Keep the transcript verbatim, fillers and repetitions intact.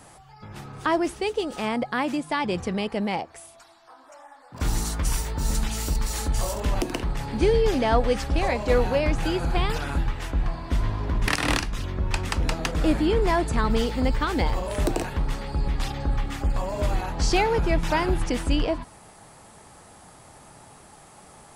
I was thinking and I decided to make a mix. Do you know which character wears these pants? If you know, tell me in the comments. Share with your friends to see if